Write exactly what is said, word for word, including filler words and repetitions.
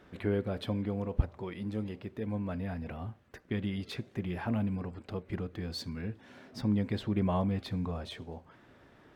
교회가 정경으로 받고 인정했기 때문만이 아니라 특별히 이 책들이 하나님으로부터 비롯되었음을 성령께서 우리 마음에 증거하시고